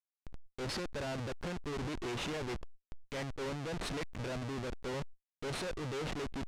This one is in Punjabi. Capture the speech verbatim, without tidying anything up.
ਇਸੇ ਤਰ੍ਹਾਂ ਦੱਖਣ ਪੂਰਬੀ ਏਸ਼ੀਆ ਵਿੱਚ ਕੈਂਟੋਨਗਨ ਸਲਿਟ ਡਰਮ ਦੀ ਵਰਤੋਂ ਇਸੇ ਉਦੇਸ਼ ਲਈ ਕੀਤੀ